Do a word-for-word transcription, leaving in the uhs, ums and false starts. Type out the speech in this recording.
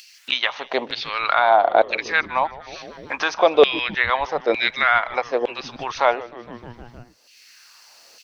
y ya fue que empezó a, a crecer, ¿no? Entonces cuando llegamos a tener la, la segunda sucursal,